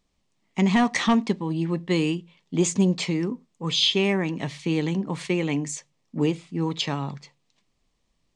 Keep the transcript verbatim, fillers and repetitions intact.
and how comfortable you would be listening to or sharing a feeling or feelings with your child.